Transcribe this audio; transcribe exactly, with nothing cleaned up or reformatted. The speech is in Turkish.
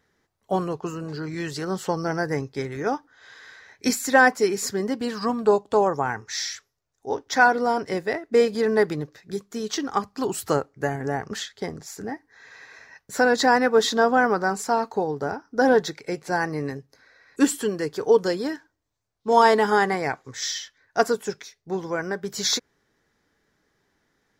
on dokuzuncu yüzyılın sonlarına denk geliyor. İstirate isminde bir Rum doktor varmış. O çağrılan eve beygirine binip gittiği için atlı usta derlermiş kendisine. Saraçhane başına varmadan sağ kolda daracık eczanenin üstündeki odayı muayenehane yapmış. Atatürk Bulvarı'na bitişik